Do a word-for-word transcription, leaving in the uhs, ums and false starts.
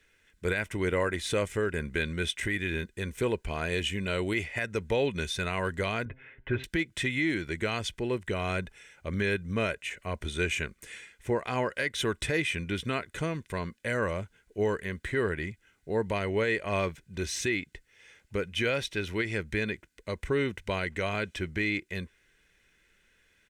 But after we had already suffered and been mistreated in, in Philippi, as you know, we had the boldness in our God to speak to you the gospel of God amid much opposition. For our exhortation does not come from error or impurity or by way of deceit, but just as we have been approved by God to be in